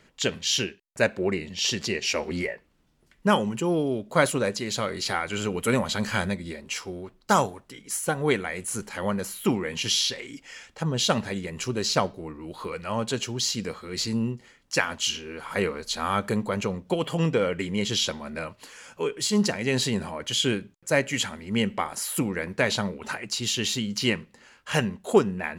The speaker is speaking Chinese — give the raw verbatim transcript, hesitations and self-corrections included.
正式在柏林世界首演。那我们就快速来介绍一下，就是我昨天晚上看的那个演出，到底三位来自台湾的素人是谁，他们上台演出的效果如何，然后这出戏的核心价值还有想要跟观众沟通的理念是什么呢？我先讲一件事情，就是在剧场里面把素人带上舞台其实是一件很困难